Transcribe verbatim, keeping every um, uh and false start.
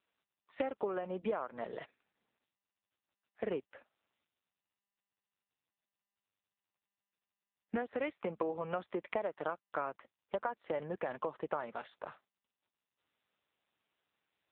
Serkulleni Bjarnelle. Rip. Myös ristinpuuhun nostit kädet rakkaat ja katseen mykän kohti taivasta.